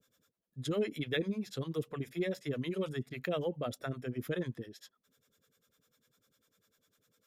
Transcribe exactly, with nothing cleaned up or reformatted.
Joe y Danny son dos policías y amigos de Chicago bastante diferentes.